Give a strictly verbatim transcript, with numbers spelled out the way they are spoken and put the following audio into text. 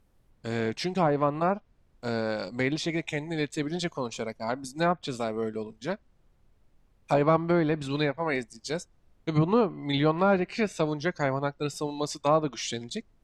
Eee, çünkü hayvanlar eee, belli şekilde kendini iletebilince konuşarak abi biz ne yapacağız abi böyle olunca? Hayvan böyle biz bunu yapamayız diyeceğiz. Ve bunu milyonlarca kişi savunacak. Hayvan hakları savunması daha da güçlenecek.